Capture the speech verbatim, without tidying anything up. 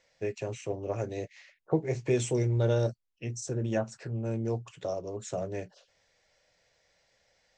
Derken sonra hani çok F P S oyunlara ekstra bir yatkınlığım yoktu daha doğrusu. Hani